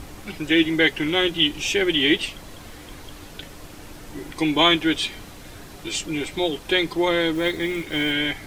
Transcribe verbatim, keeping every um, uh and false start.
dating back to nineteen seventy-eight, combined with the, the small tank wagon uh,